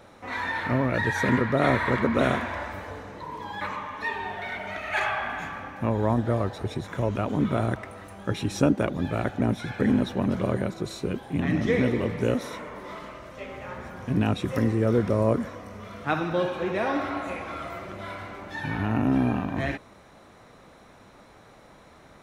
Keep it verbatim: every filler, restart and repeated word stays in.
Oh, I had to send her back. Look at that. Oh, wrong dog. So she's called that one back, or she sent that one back. Now she's bringing this one. The dog has to sit in the middle of this. And now she brings the other dog. Have them both lay down. Wow.